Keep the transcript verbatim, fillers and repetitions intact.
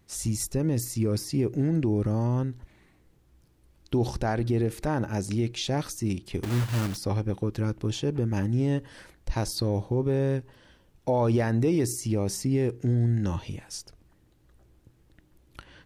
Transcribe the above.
سیستم سیاسی اون دوران دختر گرفتن از یک شخصی که اون هم صاحب قدرت باشه به معنی تصاحب آینده سیاسی اون ناحیه است.